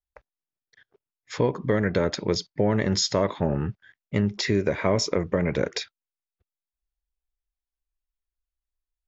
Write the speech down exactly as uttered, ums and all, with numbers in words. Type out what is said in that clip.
Folke Bernadotte was born in Stockholm into the House of Bernadotte.